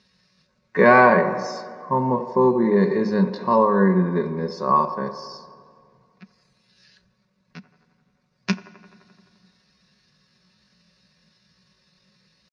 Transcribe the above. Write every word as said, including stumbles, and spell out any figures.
Guys, homophobia isn't tolerated in this office.